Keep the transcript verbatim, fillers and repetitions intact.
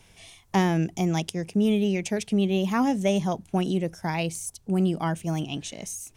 um, and like your community, your church community, how have they helped point you to Christ when you are feeling anxious?